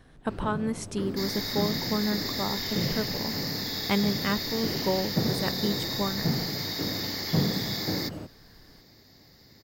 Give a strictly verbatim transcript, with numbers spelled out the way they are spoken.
Upon the steed was a four-cornered cloth in purple, and an apple of gold was at each corner.